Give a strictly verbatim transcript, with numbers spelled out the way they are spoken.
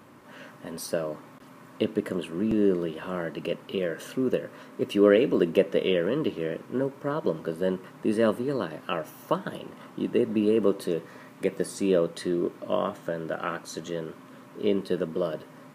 and so it becomes really hard to get air through there. If you are able to get the air into here, no problem, because then these alveoli are fine. You, they'd be able to get the C O two off and the oxygen into the blood.